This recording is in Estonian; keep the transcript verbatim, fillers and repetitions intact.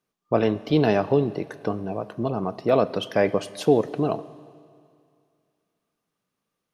Valentina ja Hundik tunnevad mõlemad jalutuskäigust suurt mõnu.